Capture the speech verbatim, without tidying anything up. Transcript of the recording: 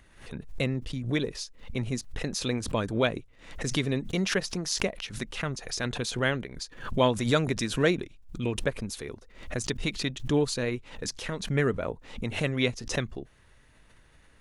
N P Willis, in his Pencilings by the Way, has given an interesting sketch of the Countess and her surroundings, while the younger Disraeli, Lord Beaconsfield, has depicted D'Orsay as Count Mirabell in Henrietta Temple.